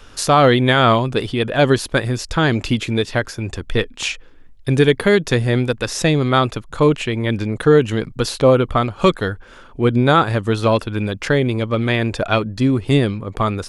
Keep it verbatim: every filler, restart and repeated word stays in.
sorry now that he had ever spent his time teaching the Texan to pitch, and it occurred to him that the same amount of coaching and encouragement bestowed upon Hooker would not have resulted in the training of a man to outdo him upon the